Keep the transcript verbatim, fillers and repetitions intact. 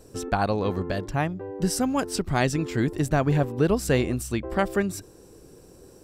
This battle over bedtime? The somewhat surprising truth is that we have little say in sleep preference